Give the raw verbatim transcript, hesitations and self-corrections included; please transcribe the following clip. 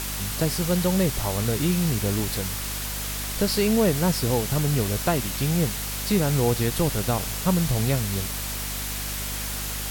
在四分钟内跑完了一英里的路程。这是因为那时候他们有了代理经验，既然罗杰做得到，他们同样也